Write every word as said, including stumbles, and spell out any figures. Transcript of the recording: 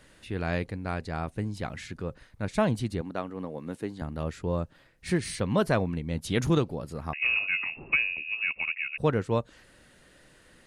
去来跟大家分享诗歌。那上一期节目当中呢，我们分享到说是什么在我们里面结出的果子哈，或者说